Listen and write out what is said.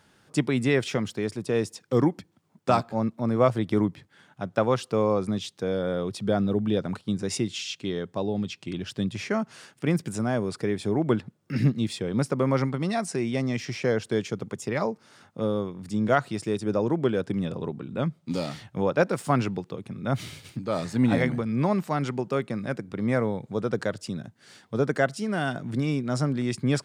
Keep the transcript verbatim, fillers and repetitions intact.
Типа идея в чем? Что если у тебя есть рубь, так. Он, он и в Африке рубь. От того, что, значит, у тебя на рубле там какие-нибудь засечечки, поломочки или что-нибудь еще, в принципе, цена его, скорее всего, рубль, и все. И мы с тобой можем поменяться, и я не ощущаю, что я что-то потерял э, в деньгах, если я тебе дал рубль, а ты мне дал рубль, да? Да. Вот, это fungible токен, да? Да, заменяемый. А как бы non-fungible токен — это, к примеру, вот эта картина. Вот эта картина, в ней, на самом деле, есть несколько